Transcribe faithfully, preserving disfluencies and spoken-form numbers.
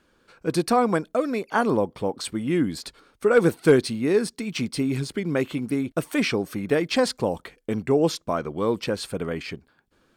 At a time when only analogue clocks were used, for over thirty years D G T has been making the official FIDE chess clock, endorsed by the World Chess Federation.